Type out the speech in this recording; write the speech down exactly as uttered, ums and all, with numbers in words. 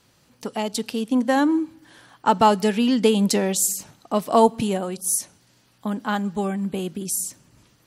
to educating them about the real dangers of opioids on unborn babies.